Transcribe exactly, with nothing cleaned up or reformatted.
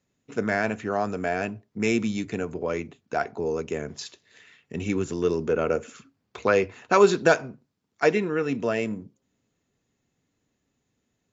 the man, if you're on the man, maybe you can avoid that goal against. And he was a little bit out of play. That was that. I didn't really blame